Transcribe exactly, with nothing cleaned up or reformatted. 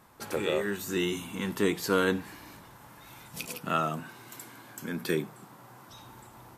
Okay, here's the intake side. Um, intake